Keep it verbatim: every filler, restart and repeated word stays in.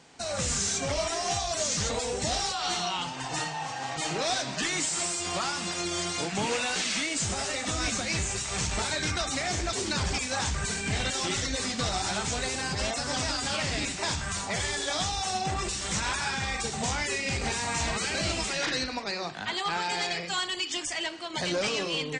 Yun, Gis! Bang! Umulan, Gis! Para dito, Sais! Para dito, meron akong nakita. Meron akong nakita dito. Alam ko na yung nakita ko yan. Hello! Hi! Good morning! Hi! Tayo naman kayo, tayo naman kayo. Alam mo, pag ganun yung tono ni Jugs, alam ko maganda yung intro.